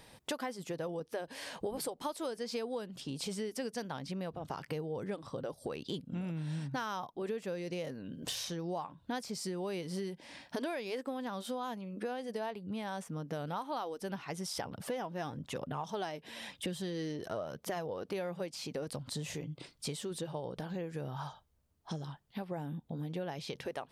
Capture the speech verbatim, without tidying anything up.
就开始觉得我的我所抛出的这些问题，其实这个政党已经没有办法给我任何的回应了。嗯，那我就觉得有点失望。那其实我也是，很多人也是跟我讲说啊，你们不要一直留在里面啊什么的。然后后来我真的还是想了非常非常久。然后后来就是呃，在我第二会期的总咨询结束之后，我当时就觉得啊。好了，要不然我们就来写退党